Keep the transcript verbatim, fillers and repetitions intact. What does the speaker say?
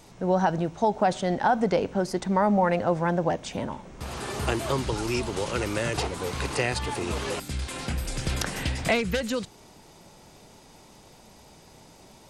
We will have a new poll question of the day posted tomorrow morning over on the web channel. An unbelievable, unimaginable catastrophe. A vigil